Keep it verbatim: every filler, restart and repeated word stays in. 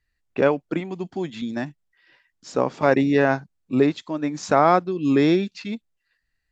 que é o primo do pudim, né? Só faria leite condensado, leite